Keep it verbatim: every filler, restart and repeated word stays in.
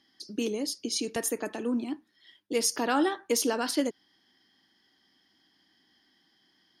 viles i ciutats de Catalunya, l'Escarola és la base de